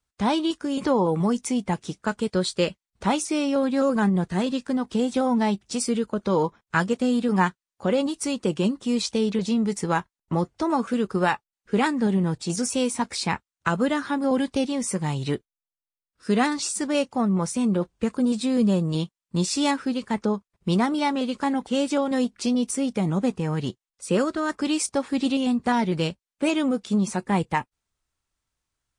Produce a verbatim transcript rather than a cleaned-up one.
大陸移動を思いついたきっかけとして、大西洋両岸の大陸の形状が一致することを挙げているが、これについて言及している人物は、最も古くは、フランドルの地図製作者、アブラハム・オルテリウスがいる。フランシス・ベーコンもせんろっぴゃくにじゅうねんに、西アフリカと南アメリカの形状の一致について述べており、セオドア・クリストフ・リリエンタールで、フェルム期に栄えた。